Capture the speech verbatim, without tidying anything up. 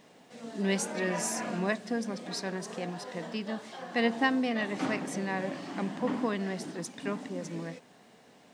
nuestros muertos, las personas que hemos perdido, pero también a reflexionar un poco en nuestras propias muertes.